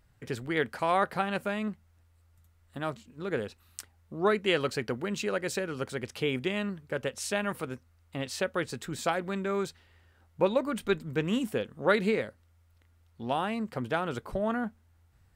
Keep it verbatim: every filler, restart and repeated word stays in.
It's this weird car kind of thing. And now, look at this. Right there, it looks like the windshield, like I said. It looks like it's caved in. Got that center for the... And it separates the two side windows. But look what's beneath it, right here. Line comes down as a corner.